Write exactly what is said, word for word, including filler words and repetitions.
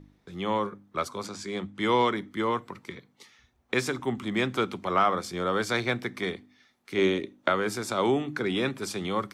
Señor, las cosas siguen peor y peor porque es el cumplimiento de tu palabra, Señor. A veces hay gente que, que a veces aún creyentes, Señor,